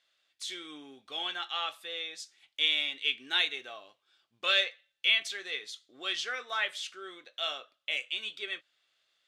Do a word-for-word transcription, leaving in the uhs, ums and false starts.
to go into office and ignite it all. But answer this. Was your life screwed up at any given